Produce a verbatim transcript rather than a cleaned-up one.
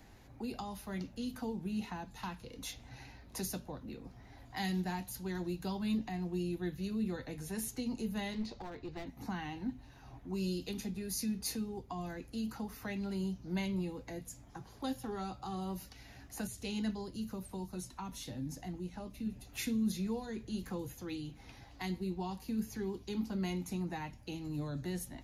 We offer an eco rehab package to support you. And that's where we go in and we review your existing event or event plan. We introduce you to our eco-friendly menu. It's a plethora of sustainable, eco-focused options, and we help you choose your Eco three, and we walk you through implementing that in your business.